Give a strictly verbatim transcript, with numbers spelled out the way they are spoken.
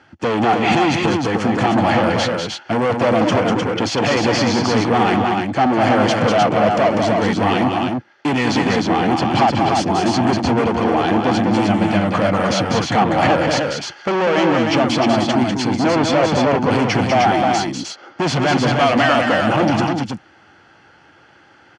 They not his birthday from Kamala Harris. I wrote that on Twitter. Just said, hey, this is a great line. Kamala Harris put out what I thought was a great line. It is a great line. It's a populist line. It's a good political line. It doesn't mean I'm a Democrat or I support Kamala Harris. But Laura Ingraham jumps on my tweet and says, notice how political hatred binds. This event is about America and hundreds of